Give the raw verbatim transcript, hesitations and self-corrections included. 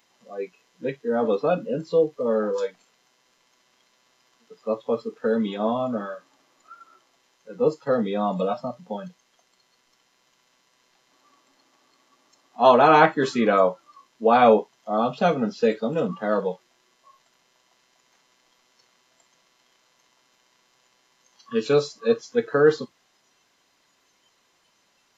like, Victor Alba, is that an insult, or, like, is that supposed to turn me on, or... It does turn me on, but that's not the point. Oh, that accuracy, though. Wow. Uh, I'm seven and six. I'm doing terrible. It's just, it's the curse of...